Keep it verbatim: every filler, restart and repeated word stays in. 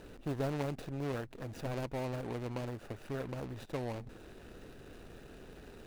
He then went to Newark and sat up all night with the money for fear it might be stolen.